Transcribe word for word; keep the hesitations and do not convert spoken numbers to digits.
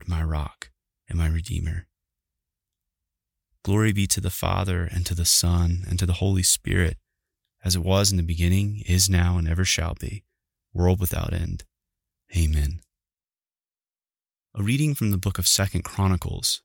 my rock, and my Redeemer. Glory be to the Father, and to the Son, and to the Holy Spirit, as it was in the beginning, is now, and ever shall be, world without end. Amen. A reading from the book of Second Chronicles,